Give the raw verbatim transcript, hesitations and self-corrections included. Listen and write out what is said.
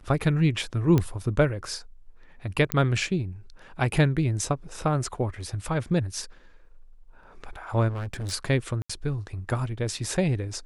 If I can reach the roof of the barracks and get my machine, I can be in Than's quarters in five minutes. But how am I to escape from this building, guarded as you say it is?